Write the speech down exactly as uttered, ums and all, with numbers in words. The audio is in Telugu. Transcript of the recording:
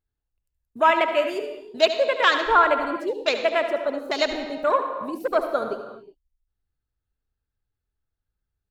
వాళ్ళ కెరీర్, వ్యక్తిగత అనుభవాల గురించి పెద్దగా చెప్పని సెలబ్రిటీతో విసుగొస్తోంది.